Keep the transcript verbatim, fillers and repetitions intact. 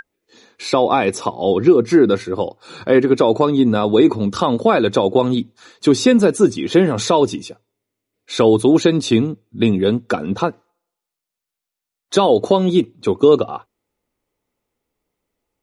烧艾草热炙的时候，哎，这个赵匡胤呢，唯恐烫坏了赵光义，就先在自己身上烧几下，手足深情，令人感叹。赵匡胤就哥哥啊，